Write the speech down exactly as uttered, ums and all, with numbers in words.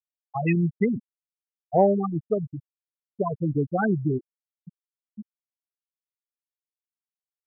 I am king. All my subjects shall think as I do.